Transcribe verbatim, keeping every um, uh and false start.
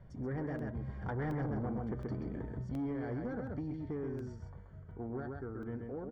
He ran that. I ran that one fifty. Yeah, you gotta beat his record in order